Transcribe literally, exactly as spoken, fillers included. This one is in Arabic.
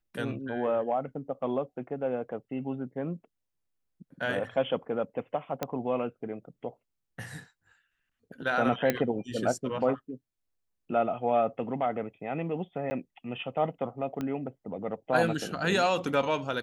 كان مم. و- وعارف انت خلصت كده كان في جوزة هند آه، خشب كده بتفتحها تاكل جوه الايس كريم، كانت تحفه. بس لا انا انا ما فاكر وكان عجبتنيش الاكل الصراحه. سبايسي. لا لا، هو التجربه عجبتني يعني. بص هي مش هتعرف تروح لها كل يوم، بس تبقى جربتها ايوه، مش مثلا، هي فاهمني. اه تجربها،